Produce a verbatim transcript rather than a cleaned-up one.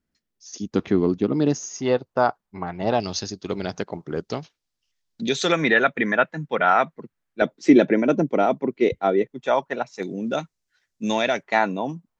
Sí, Tokyo Ghoul. Yo lo miré de cierta manera, no sé si tú lo miraste completo. Yo solo miré la primera temporada, por, la, sí, la primera temporada porque había escuchado que la segunda no era canon